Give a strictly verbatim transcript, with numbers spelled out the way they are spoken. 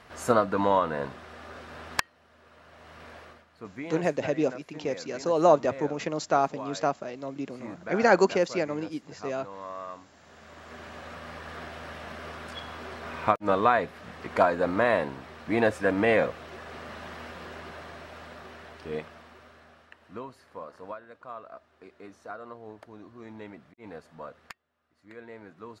Son of the morning. So don't have the habit of eating K F C. Uh. So a lot of their promotional stuff and new stuff I normally don't know. Every time I go K F C I normally eat this. Yeah. Have no life because a man. Venus is a male. Okay. Lucifer. So what did they call? Uh, it's I don't know who who who named it Venus, but its real name is Lucifer.